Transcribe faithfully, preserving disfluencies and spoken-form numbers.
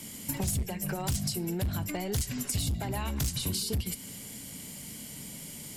On s'est d'accord, tu me rappelles. Si je suis pas là, je suis chez Christine.